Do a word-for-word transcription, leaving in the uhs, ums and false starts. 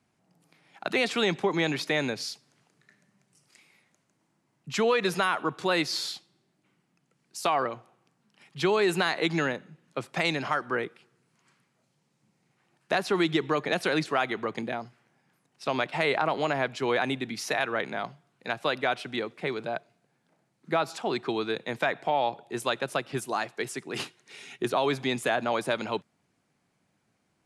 I think it's really important we understand this. Joy does not replace sorrow. Joy is not ignorant of pain and heartbreak. That's where we get broken. That's at least where I get broken down. So I'm like, hey, I don't want to have joy. I need to be sad right now. And I feel like God should be okay with that. God's totally cool with it. In fact, Paul is like, that's like his life basically, is always being sad and always having hope.